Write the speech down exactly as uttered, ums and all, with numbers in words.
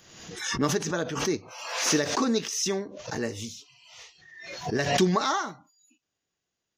Mais en fait, c'est pas la pureté. C'est la connexion à la vie. La Touma,